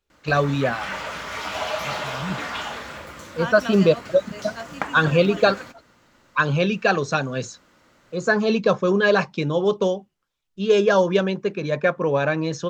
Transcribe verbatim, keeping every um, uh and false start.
Claudia. Esta ah, sinvergüenza, Angélica, Angélica Lozano es. Esa Angélica fue una de las que no votó y ella obviamente quería que aprobaran eso